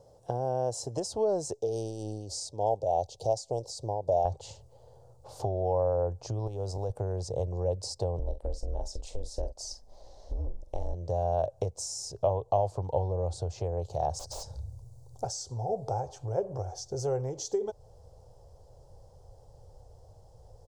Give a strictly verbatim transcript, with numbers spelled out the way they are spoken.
Uh, so this was a small batch, cast strength small batch for Julio's Liquors and Redstone Liquors in Massachusetts. And uh, it's all, all from Oloroso sherry casks. A small batch redbreast. Is there an age statement?